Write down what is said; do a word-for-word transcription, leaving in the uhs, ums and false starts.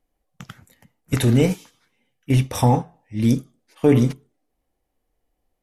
Étonné, il prend, lit, relit.